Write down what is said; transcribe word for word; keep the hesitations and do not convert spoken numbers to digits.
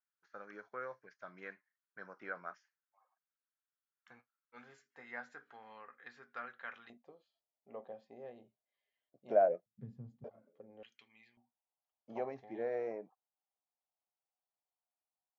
gustan los videojuegos, pues también me motiva más. Entonces te guiaste por ese tal Carlitos, lo que hacía y, y claro, empezaste a aprender tú mismo. Y yo okay. me inspiré